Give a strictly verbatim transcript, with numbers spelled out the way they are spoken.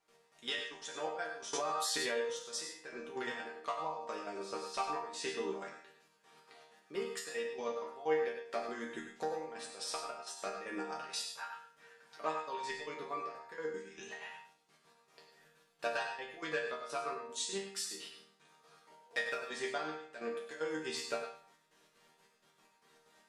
Jeesuksen opetus lapsia, josta sitten tuli hänen kavattajansa, sanoi silloin: miksei tuota voidetta myyty kolmesta sadasta denaarista? Rahat olisi voitu antaa köyhille. Tätä ei kuitenkaan sanonut siksi, että olisi välittänyt köyhistä,